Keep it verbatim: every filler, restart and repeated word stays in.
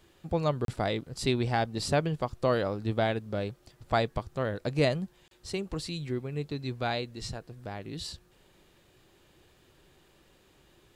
Example number five, let's say we have the seven factorial divided by five factorial. Again, same procedure. We need to divide the set of values.